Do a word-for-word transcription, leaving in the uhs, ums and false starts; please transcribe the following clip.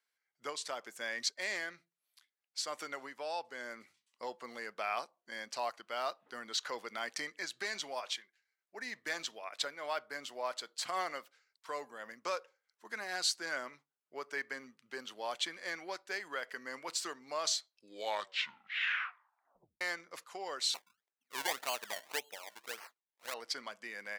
those type of things. And something that we've all been openly about and talked about during this COVID nineteen is binge watching. What do you binge watch? I know I binge watch a ton of programming, but we're going to ask them what they've been binge watching and what they recommend. What's their must watches? And of course, we're going to talk about football because, hell, it's in my D N A.